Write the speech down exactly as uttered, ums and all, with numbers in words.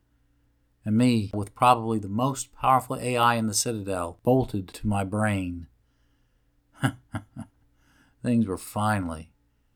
And me, with probably the most powerful A I in the Citadel, bolted to my brain. Things were finally